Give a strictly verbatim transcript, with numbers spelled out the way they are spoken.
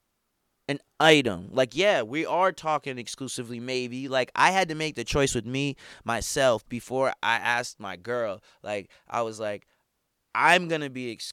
an item. Like, yeah, we are talking exclusively, maybe. Like, I had to make the choice with me, myself, before I asked my girl. Like, I was like, I'm going to be exclusive.